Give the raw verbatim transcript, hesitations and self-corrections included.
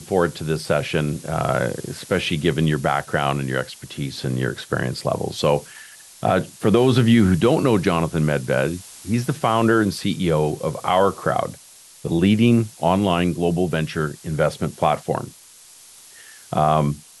forward to this session, uh, especially given your background and your expertise and your experience level. So uh, for those of you who don't know Jonathan Medved, he's the founder and C E O of Our Crowd, the leading online global venture investment platform. Um,